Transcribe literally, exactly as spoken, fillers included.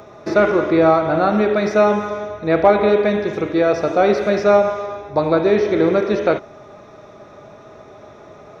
साठ रुपया निन्यानवे पैसा, नेपाल के लिए पैंतीस रुपया सत्ताईस पैसा, बांग्लादेश के लिए उनतीस टका।